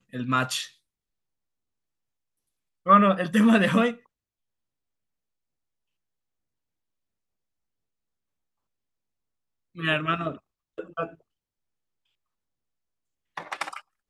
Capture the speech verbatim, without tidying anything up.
el match. Bueno, el tema de hoy. Mira, hermano,